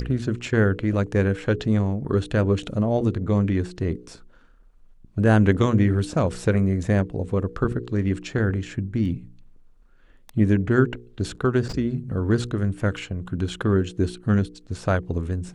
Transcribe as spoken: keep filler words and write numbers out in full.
Societies of charity like that of Châtillon were established on all the de Gondi estates, Madame de Gondi herself setting the example of what a perfect lady of charity should be. Neither dirt, discourtesy, nor risk of infection could discourage this earnest disciple of Vincent.